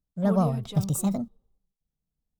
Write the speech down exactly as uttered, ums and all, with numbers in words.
Reward fifty-seven.